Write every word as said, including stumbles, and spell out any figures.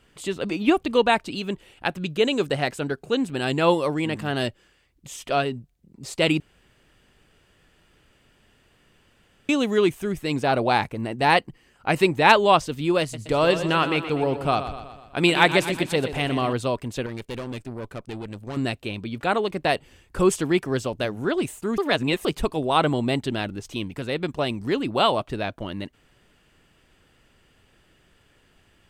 It's just, I mean, you have to go back to even at the beginning of the Hex under Klinsmann. I know Arena mm-hmm. kind of st- uh, steadied, really, really threw things out of whack. And that, that I think that loss of the U S does, does not make the World Cup. Cup. I mean, I, mean, I guess I, you could I say the Panama the result, considering if they don't make the World Cup, they wouldn't have won that game. But you've got to look at that Costa Rica result that really threw the rest. I mean, it really took a lot of momentum out of this team because they've been playing really well up to that point. And then